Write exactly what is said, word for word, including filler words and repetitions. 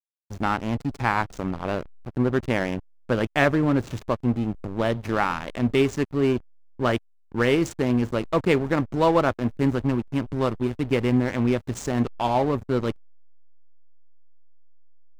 is not anti-tax. I'm not a fucking libertarian. But, like, everyone is just fucking being bled dry. And basically, like, Ray's thing is like, okay, we're going to blow it up. And Finn's like, no, we can't blow it up. We have to get in there, and we have to send all of the, like,